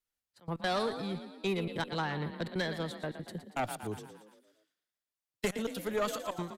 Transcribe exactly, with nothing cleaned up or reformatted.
som har været i en af migrantlejrene, og den er altså også færdig til. Absolut. Det handler selvfølgelig også om